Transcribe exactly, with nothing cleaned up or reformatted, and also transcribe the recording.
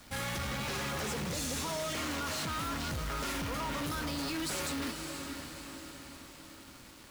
There's a big hole in my heart where all the money used to